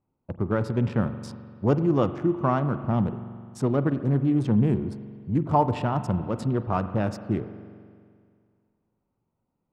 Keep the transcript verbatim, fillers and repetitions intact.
Progressive Insurance. Whether you love true crime or comedy, celebrity interviews or news, you call the shots on what's in your podcast queue.